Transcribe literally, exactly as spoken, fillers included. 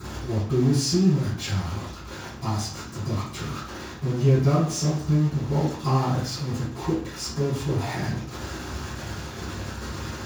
"What do you see, my child?" asked the doctor, when he had done something to both eyes with a quick, skillful hand.